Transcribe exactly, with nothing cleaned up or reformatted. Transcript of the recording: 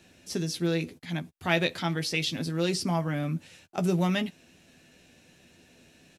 to this really kind of private conversation. It was a really small room of the woman